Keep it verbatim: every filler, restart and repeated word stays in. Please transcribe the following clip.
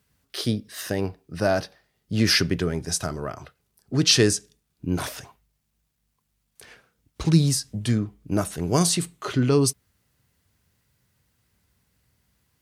key thing that you should be doing this time around, which is nothing. Please do nothing. Once you've closed